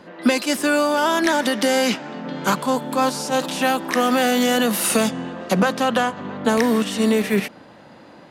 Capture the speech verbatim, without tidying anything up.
Make it through another day. I cook up such a crumb and you better that now,